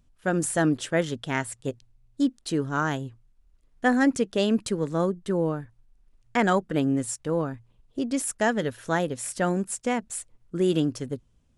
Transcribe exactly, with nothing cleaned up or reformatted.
from some treasure casket heaped too high. The hunter came to a low door, and opening this door, he discovered a flight of stone steps leading to the